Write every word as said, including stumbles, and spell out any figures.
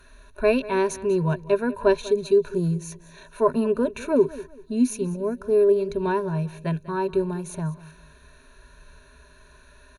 Pray ask me whatever questions you please, for in good truth you see more clearly into my life than I do myself.